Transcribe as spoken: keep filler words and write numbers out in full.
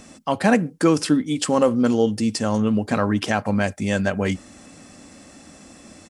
I'll kind of go through each one of them in a little detail, and then we'll kind of recap them at the end. That way